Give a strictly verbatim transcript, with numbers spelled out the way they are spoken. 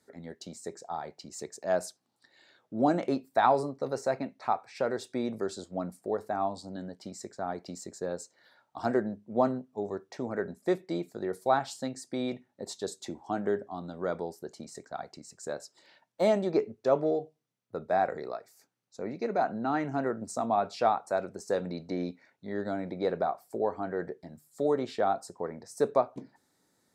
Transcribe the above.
and your T six I, T six S. one eight thousandth of a second top shutter speed versus one four thousand in the T six I, T six S. one oh one over two hundred fifty for your flash sync speed. It's just two hundred on the Rebels, the T six I, T six S. And you get double the battery life. So you get about nine hundred and some odd shots out of the seventy D. You're going to get about four hundred forty shots according to S I P A.